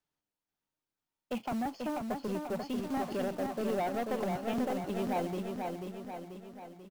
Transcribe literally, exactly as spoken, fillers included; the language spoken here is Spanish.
Es famoso por su virtuosismo y repertorio barroco con Händel y Vivaldi.